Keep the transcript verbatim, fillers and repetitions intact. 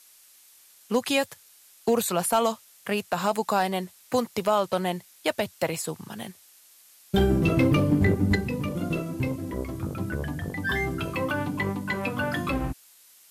Lukijat Ursula Salo, Riitta Havukainen, Puntti Valtonen ja Petteri Summanen.